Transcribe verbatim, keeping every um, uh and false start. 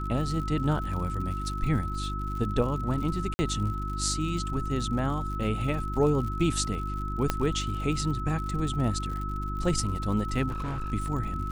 As it did not, however, make its appearance, the dog went into the kitchen, seized with his mouth a half-broiled beefsteak, with which he hastened back to his master, placing it on the tablecloth before him.